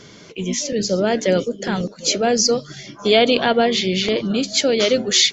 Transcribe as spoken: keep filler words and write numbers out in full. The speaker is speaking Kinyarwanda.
igisubizo bajyaga gutanga ku kibazo yari abajije ni cyo yari gushingira